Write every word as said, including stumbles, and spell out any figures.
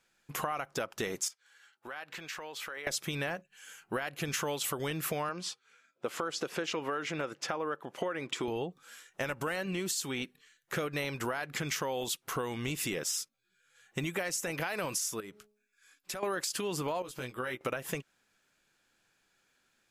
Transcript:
Product updates. Rad controls for A S P dot net, Rad controls for WinForms, the first official version of the Telerik reporting tool, and a brand new suite codenamed Rad Controls Prometheus. And you guys think I don't sleep. Telerik's tools have always been great, but I think